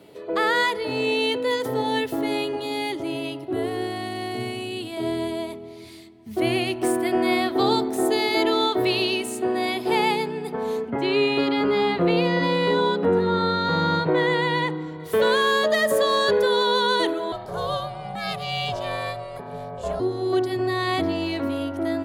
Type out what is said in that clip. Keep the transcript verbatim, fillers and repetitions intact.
är idel förfängelig möje. Växten är voxer och visner hen, dyren är ville och tame, födes och dör och kommer igen. Jorden är evig den